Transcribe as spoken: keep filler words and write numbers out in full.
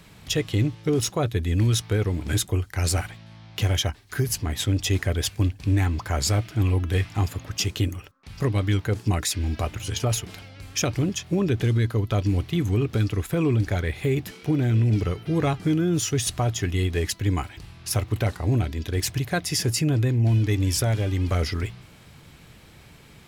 Check-in îl scoate din uz pe românescul cazare. Chiar așa, câți mai sunt cei care spun ne-am cazat în loc de am făcut check-in-ul? Probabil că maximum patruzeci la sută. Și atunci, unde trebuie căutat motivul pentru felul în care hate pune în umbră ura în însuși spațiul ei de exprimare? S-ar putea ca una dintre explicații să țină de mondenizarea limbajului.